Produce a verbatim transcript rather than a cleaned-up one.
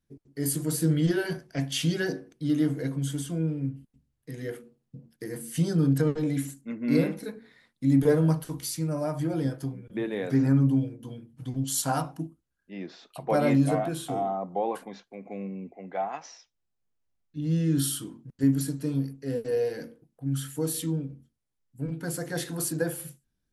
Esse você mira, atira e ele é como se fosse um. Ele é, ele é fino, então ele Uhum, entra e libera uma toxina lá violenta, um beleza. veneno de um, de um, de um sapo Isso. A que bolinha, paralisa a pessoa. a, a bola com, espum- com, com gás. Isso. Daí você tem é, como se fosse um. Vamos pensar que acho que você deve